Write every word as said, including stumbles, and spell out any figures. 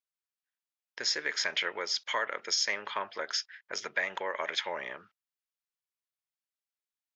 The Civic Centre was part of the same complex as the Bangor Auditorium.